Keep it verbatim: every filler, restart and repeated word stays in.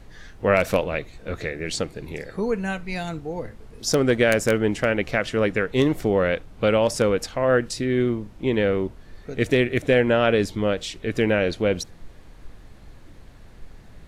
where I felt like, okay, there's something here. Who would not be on board with this? Some of the guys that have been trying to capture, like, they're in for it, but also it's hard to, you know, but if they if they're not as much, if they're not as web.